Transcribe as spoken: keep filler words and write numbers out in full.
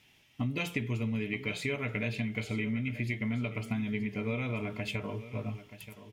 Ambdós tipus de modificació requereixen que s'elimini físicament la pestanya limitadora de la caixa roldora.